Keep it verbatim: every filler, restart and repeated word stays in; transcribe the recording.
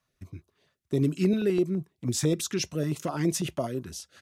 Denn im Innenleben, im Selbstgespräch vereint sich beides.